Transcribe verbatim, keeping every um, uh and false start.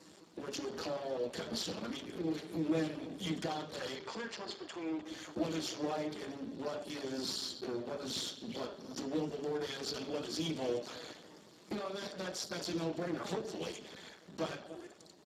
what you would call penicillin. I mean, when you've got a clear choice between what is right and what is, or what is, what the will of the Lord is and what is evil, you know, that, that's, that's a no-brainer, hopefully. But